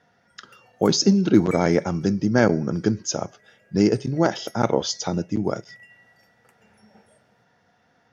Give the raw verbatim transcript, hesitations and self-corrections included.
Oes unrhyw rai am fynd i mewn yn gyntaf neu ydy'n well aros tan y diwedd?